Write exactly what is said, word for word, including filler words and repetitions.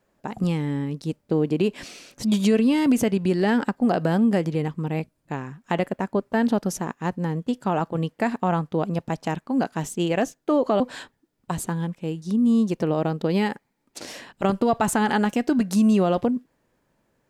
bapaknya gitu. Jadi sejujurnya bisa dibilang aku nggak bangga jadi anak mereka. Ada ketakutan suatu saat nanti kalau aku nikah orang tuanya pacarku nggak kasih restu kalau pasangan kayak gini gitu loh. Orang tuanya, orang tua pasangan anaknya tuh begini walaupun